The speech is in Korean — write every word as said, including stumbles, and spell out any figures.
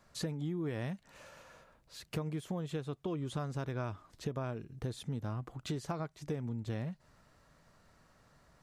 이후에 경기 수원시에서 또 유사한 사례가 재발됐습니다. 복지 사각지대 문제.